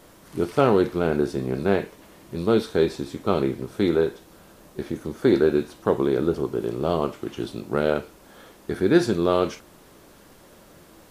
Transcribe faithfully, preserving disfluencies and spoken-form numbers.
Your thyroid gland is in your neck. In most cases you can't even feel it. If you can feel it, it's probably a little bit enlarged, which isn't rare. If it is enlarged,